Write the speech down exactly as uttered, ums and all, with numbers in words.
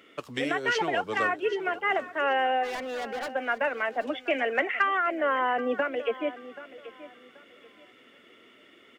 المطالب هذه المطالب يعني بغض النظر معناتها مش كان المنحة عن نظام الأساس